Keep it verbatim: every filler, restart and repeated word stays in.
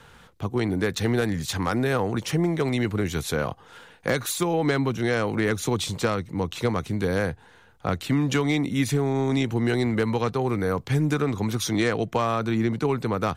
받고 있는데 재미난 일이 참 많네요. 우리 최민경 님이 보내주셨어요. 엑소 멤버 중에 우리 엑소 진짜 뭐 기가 막힌데 아, 김종인, 이세훈이 본명인 멤버가 떠오르네요. 팬들은 검색 순위에 오빠들 이름이 떠올 때마다